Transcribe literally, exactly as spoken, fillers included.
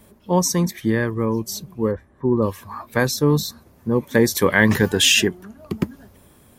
All Saint-Pierre roads were full of vessels, no place to anchor the ship.